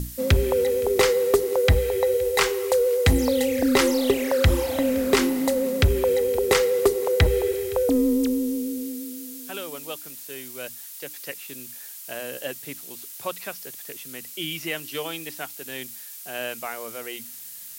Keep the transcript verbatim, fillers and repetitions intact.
Hello and welcome to uh, Debt Protection uh, at People's podcast, Debt Protection Made Easy. I'm joined this afternoon uh, by our very